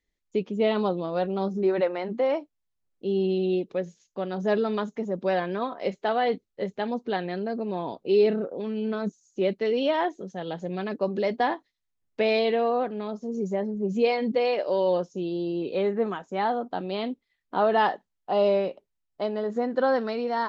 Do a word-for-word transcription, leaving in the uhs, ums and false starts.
si quisiéramos movernos libremente y pues conocer lo más que se pueda, ¿no? Estaba, estamos planeando como ir unos siete días, o sea, la semana completa, pero no sé si sea suficiente o si es demasiado también. Ahora, eh, en el centro de Mérida